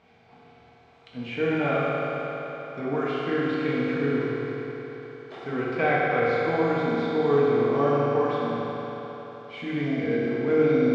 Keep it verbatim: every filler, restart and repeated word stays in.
And sure enough, their worst fears came true. They were attacked by scores and scores of armed horsemen, shooting at the women and